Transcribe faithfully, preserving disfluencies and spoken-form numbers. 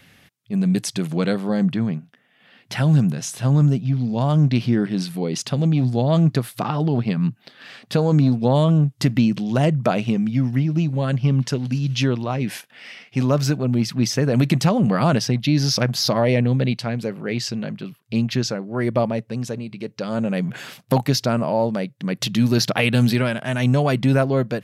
in the midst of whatever I'm doing. Tell him this. Tell him that you long to hear his voice. Tell him you long to follow him. Tell him you long to be led by him. You really want him to lead your life. He loves it when we, we say that. And we can tell him we're honest. Say, Jesus, I'm sorry. I know many times I've raced and I'm just anxious. I worry about my things I need to get done. And I'm focused on all my, my to-do list items, you know, and, and I know I do that, Lord, but